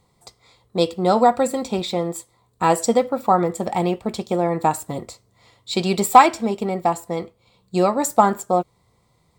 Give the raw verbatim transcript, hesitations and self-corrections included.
Make no representations as to the performance of any particular investment. Should you decide to make an investment, you are responsible